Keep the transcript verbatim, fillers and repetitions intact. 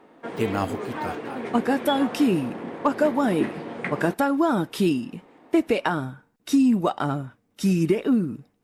Tēnā hoki tātou. Whakatau ki, whakawai, whakataua ki, pepe a, ki waa, ki reu.